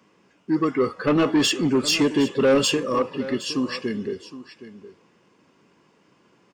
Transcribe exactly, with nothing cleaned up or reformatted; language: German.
über durch Cannabis induzierte tranceartige Zustände.